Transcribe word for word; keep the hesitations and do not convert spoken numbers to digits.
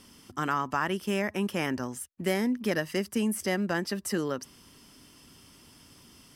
on all body care and candles. Then get a fifteen stem bunch of tulips